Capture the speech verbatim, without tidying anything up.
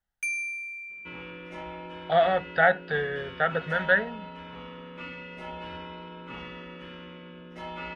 اه اه بتاعت بتاعت باتمان باين.